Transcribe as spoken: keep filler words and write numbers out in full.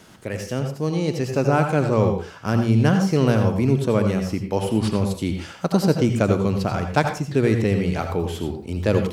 Kresťanstvo nie je cesta zákazov, ani násilného vynúcovania si poslušnosti, a to sa týka dokonca aj tak citlivej témy, akou sú interrupcie.